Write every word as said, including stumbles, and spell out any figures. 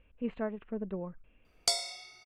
He started for the door.